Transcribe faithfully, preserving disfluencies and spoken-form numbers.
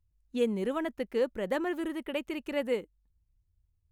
என் நிறுவனத்துக்கு பிரதமர் விருது கிடைத்திருக்கிறது.